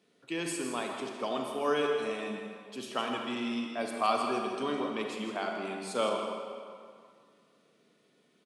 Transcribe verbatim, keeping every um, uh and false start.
And like just going for it and just trying to be as positive and doing what makes you happy. And so